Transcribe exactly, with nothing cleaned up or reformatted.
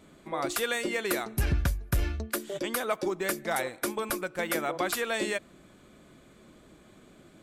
Ma shelen yelia. Enya la ko dead guy. Mbono da kayela ba shelen ye.